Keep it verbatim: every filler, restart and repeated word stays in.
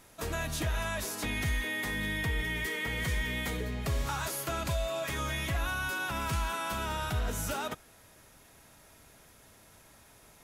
На части, а с тобою я забыл.